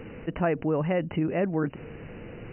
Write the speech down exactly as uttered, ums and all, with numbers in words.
The type will head to Edwards